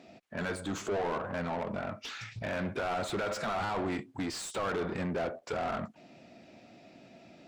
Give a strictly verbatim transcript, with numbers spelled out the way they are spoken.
and let's do four and all of that. And uh, so that's kind of how we, we started in that, uh,